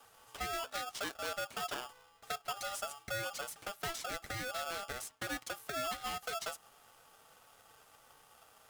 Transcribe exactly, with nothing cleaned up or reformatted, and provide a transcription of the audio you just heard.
Professional creators,